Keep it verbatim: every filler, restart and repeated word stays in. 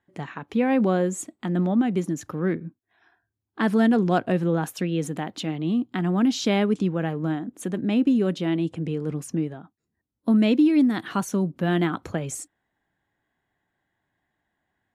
the happier I was and the more my business grew. I've learned a lot over the last three years of that journey, and I want to share with you what I learned so that maybe your journey can be a little smoother. Or maybe you're in that hustle burnout place.